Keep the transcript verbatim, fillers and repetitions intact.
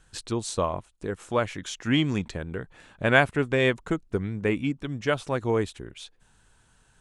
still soft, their flesh extremely tender, and after they have cooked them, they eat them just like oysters.